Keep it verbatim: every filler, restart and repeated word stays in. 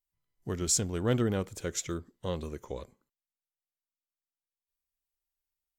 We're just simply rendering out the texture onto the quad.